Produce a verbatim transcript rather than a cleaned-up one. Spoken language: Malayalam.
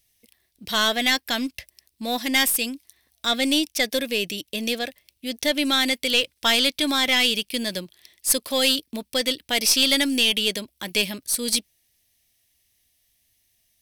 ഭാവന കംഠ്, മോഹന സിംഗ്, അവനി ചതുർവേദി എന്നിവർ യുദ്ധവിമാനത്തിലെ പൈലറ്റുമാരായിരിക്കുന്നതും സുഖോയ് മുപ്പതിൽ പരിശീലനം നേടിയതും അദ്ദേഹം സൂചിപ്പിച്ചു.